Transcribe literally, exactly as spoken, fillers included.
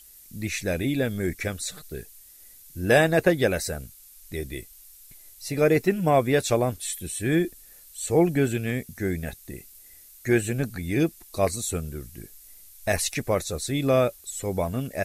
Dişləri ilə möhkəm sıxdı. Lənətə gələsən, dedi. Siqaretin maviyə çalan tüstüsü sol gözünü göynətdi. Gözünü qıyıb qazı söndürdü. Əski parçası ilə sobanın